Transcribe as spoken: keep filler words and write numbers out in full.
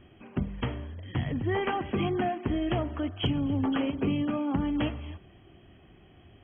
नजरों से नजरों को चूम ले दीवाने।